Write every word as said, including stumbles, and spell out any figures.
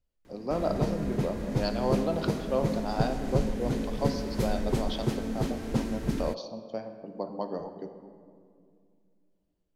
لا لا لازم بيبقى، يعني هو اللي أنا خدته في الأول كان عام، دلوقتي بيبقى متخصص بقى، يعني لازم عشان تفهمه إن أنت أصلا فاهم في البرمجة أو كده.